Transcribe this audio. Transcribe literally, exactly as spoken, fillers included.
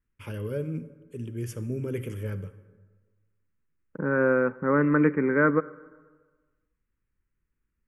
حيوان اللي بيسموه ملك الغابة. آه حيوان ملك الغابة.